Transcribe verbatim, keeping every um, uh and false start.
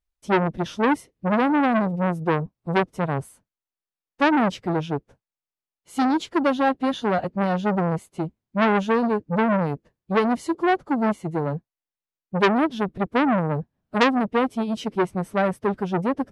Тиме пришлось глянула в гнездо, локти раз. Там Ничка лежит. Синичка даже опешила от неожиданности. Неужели, думает, я не всю кладку высидела? Да нет же, припомнила. Ровно пять яичек я снесла и столько же деток